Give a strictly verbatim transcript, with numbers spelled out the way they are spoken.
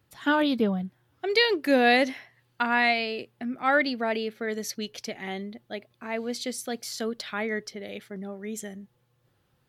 How are you doing? I'm doing good. I am already ready for this week to end. Like, I was just like so tired today for no reason.